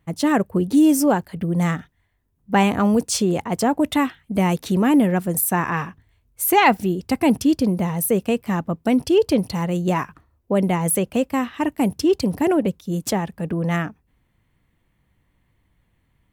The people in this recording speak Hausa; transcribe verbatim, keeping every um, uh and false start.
a jihar Kogi zuwa Kaduna. Bayan an wuce a Jakuta da kimanin rabin sa'a, sai a bi ta kan titin da zai kai ka babban titin tarayya wanda zai kai ka har kan titin Kano da ke jihar Kaduna.